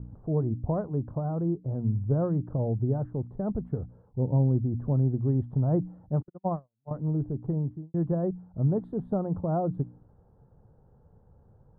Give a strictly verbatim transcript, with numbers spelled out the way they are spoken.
forty, partly cloudy and very cold. The actual temperature will only be twenty degrees tonight. And for tomorrow, Martin Luther King Junior Day, a mix of sun and clouds.